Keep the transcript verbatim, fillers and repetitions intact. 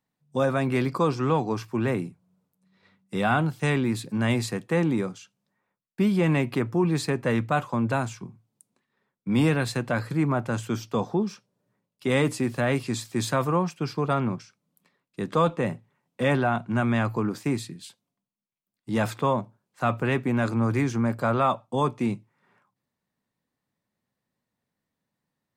ο Ευαγγελικός λόγος που λέει «Εάν θέλεις να είσαι τέλειος, πήγαινε και πούλησε τα υπάρχοντά σου, μοίρασε τα χρήματα στους φτωχούς και έτσι θα έχεις θησαυρό στους ουρανούς και τότε έλα να με ακολουθήσεις». Γι' αυτό θα πρέπει να γνωρίζουμε καλά ότι